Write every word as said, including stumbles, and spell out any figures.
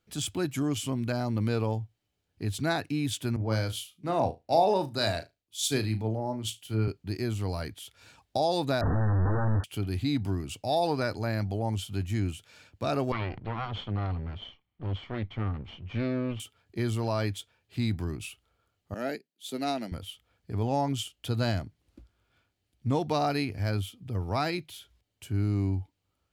to split Jerusalem down the middle. It's not east and west. No, all of that city belongs to the Israelites. All of that land belongs to the Hebrews. All of that land belongs to the Jews. By the way, they're all synonymous, those three terms, Jews, Israelites, Hebrews. All right? Synonymous. It belongs to them. Nobody has the right to